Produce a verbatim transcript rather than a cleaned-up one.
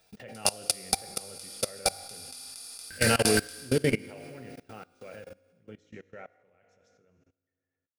technology and technology startups. And, and I was living in California at the time, so I had at least geographical access to them.